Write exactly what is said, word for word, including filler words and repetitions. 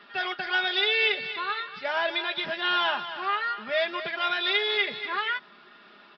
तेरू टकरावेली चार महीना की सजा वेनू टकरावेली